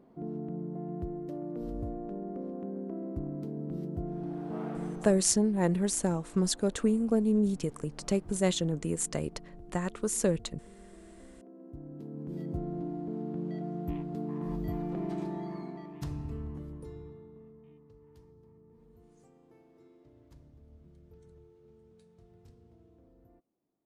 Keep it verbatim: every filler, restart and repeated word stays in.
Thurston and herself must go to England immediately to take possession of the estate. That was certain.